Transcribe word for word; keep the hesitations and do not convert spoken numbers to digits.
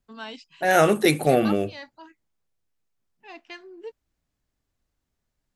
Mas, É, não tem tipo assim, como. é, por- é que é